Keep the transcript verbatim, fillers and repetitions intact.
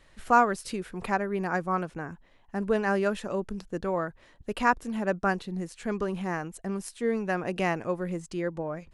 Flowers, too, from Katerina Ivanovna, and when Alyosha opened the door, the captain had a bunch in his trembling hands and was strewing them again over his dear boy.